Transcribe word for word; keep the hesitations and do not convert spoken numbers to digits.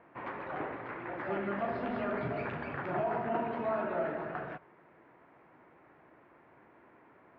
When your muscles are the hormones lie right.